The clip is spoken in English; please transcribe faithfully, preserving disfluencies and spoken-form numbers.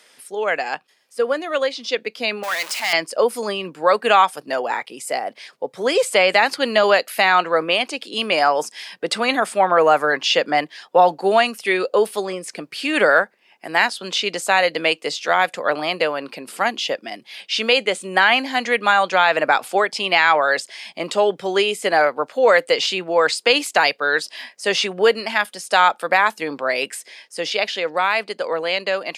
Florida. So when the relationship became more intense, Oeffeline broke it off with Nowak, he said. Well, police say that's when Nowak found romantic emails between her former lover and Shipman while going through Oeffeline's computer. And that's when she decided to make this drive to Orlando and confront Shipman. She made this nine hundred mile drive in about fourteen hours and told police in a report that she wore space diapers so she wouldn't have to stop for bathroom breaks. So she actually arrived at the Orlando